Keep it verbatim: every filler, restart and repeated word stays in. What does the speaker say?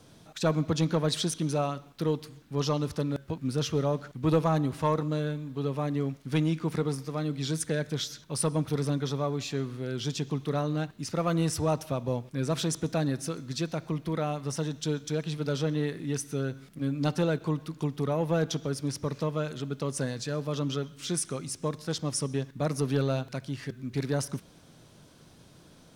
Chciałbym podziękować wszystkim za trud włożony w ten zeszły rok w budowaniu formy, budowaniu wyników, reprezentowaniu Giżycka, jak też osobom, które zaangażowały się w życie kulturalne. I sprawa nie jest łatwa, bo zawsze jest pytanie, co, gdzie ta kultura, w zasadzie czy, czy jakieś wydarzenie jest na tyle kultu, kulturowe, czy powiedzmy sportowe, żeby to oceniać. Ja uważam, że wszystko i sport też ma w sobie bardzo wiele takich pierwiastków.